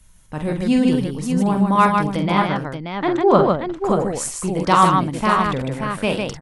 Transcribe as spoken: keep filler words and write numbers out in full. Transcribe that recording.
But her beauty was more marked than ever, and would, of course, be the dominant factor of her fate.